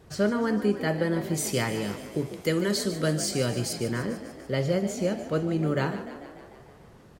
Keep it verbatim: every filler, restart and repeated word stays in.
Persona o entitat beneficiària obté una subvenció addicional, l'Agència pot minorar